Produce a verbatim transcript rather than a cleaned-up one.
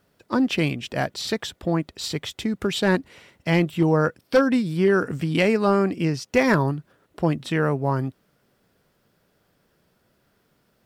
unchanged at six point six two percent, and your thirty-year V A loan is down zero point zero one.